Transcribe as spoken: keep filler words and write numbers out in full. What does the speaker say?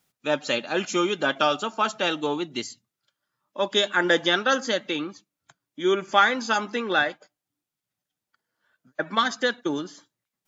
website. I'll show you that also. First I'll go with this. Okay, under general settings you will find something like Webmaster Tools.